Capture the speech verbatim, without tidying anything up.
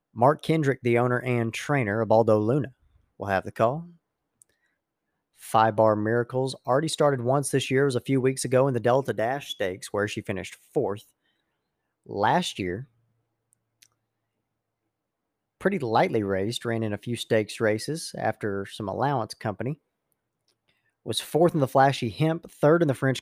Mark Kendrick, the owner and trainer of Aldo Luna, will have the call. Five Bar Miracles already started once this year. It was a few weeks ago in the Delta Dash Stakes, where she finished fourth. Last year, pretty lightly raced, ran in a few stakes races after some allowance company. Was fourth in the Flashy Hemp, third in the French